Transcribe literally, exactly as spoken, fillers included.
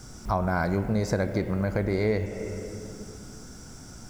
เอาหน้ายุคนี้เศรษฐกิจมันไม่ค่อยดี